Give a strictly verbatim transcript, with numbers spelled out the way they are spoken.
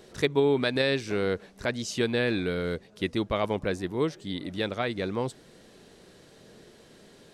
Très beau manège euh, traditionnel euh, qui était auparavant Place des Vosges, qui viendra également